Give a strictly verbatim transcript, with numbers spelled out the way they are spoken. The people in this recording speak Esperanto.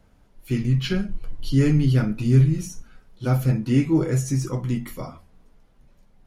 Feliĉe, kiel mi jam diris, la fendego estis oblikva.